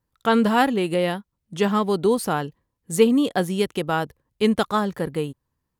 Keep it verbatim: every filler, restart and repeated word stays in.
قندھار لے گیا جہاں وہ دو سال ذہنی اذیت کے بعد انتقال کر گئی۔